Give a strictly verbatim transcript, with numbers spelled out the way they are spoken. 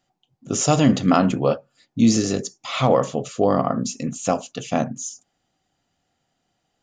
The southern tamanduá uses its powerful forearms in self-defense.